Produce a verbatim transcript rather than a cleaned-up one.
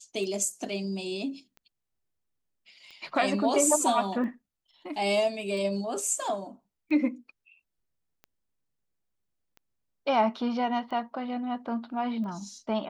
telhas tremer. É É quase que um terremoto. emoção. É, amiga, é emoção. É, aqui já nessa época já não é tanto mais, não. Tem,